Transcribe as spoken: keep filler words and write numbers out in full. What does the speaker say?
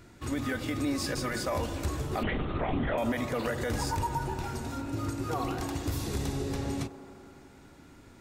With your kidneys as a result from your medical records? No.